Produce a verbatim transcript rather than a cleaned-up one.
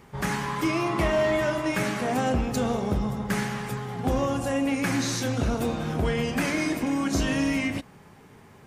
一年有你感动，我在你身后为你。